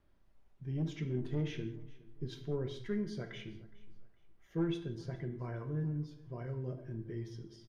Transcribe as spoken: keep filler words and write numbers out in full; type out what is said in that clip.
The instrumentation is for a string section, first and second violins, viola, and basses.